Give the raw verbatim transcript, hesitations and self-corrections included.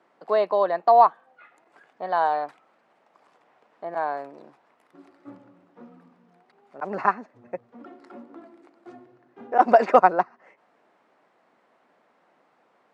Quê cô lén to nên là nên là lắm lá vẫn còn lá.